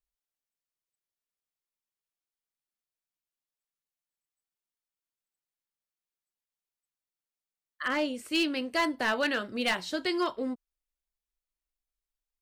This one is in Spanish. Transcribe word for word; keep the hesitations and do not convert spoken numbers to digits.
Ay, sí, me encanta. Bueno, mira, yo tengo un